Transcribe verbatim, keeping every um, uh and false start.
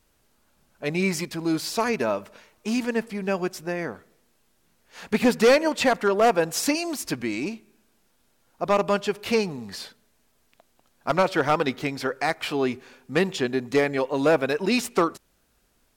and easy to lose sight of, even if you know it's there. Because Daniel chapter eleven seems to be about a bunch of kings. I'm not sure how many kings are actually mentioned in Daniel eleven, at least thirteen.